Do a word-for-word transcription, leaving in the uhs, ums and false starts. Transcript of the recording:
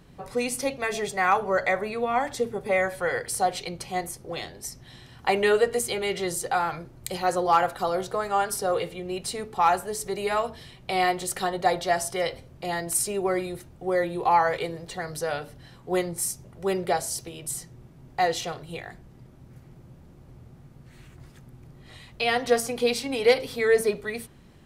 Please take measures now wherever you are to prepare for such intense winds. I know that this image is, um, it has a lot of colors going on, so if you need to, pause this video and just kind of digest it and see where you where you are in terms of wind, wind gust speeds as shown here. And just in case you need it, here is a brief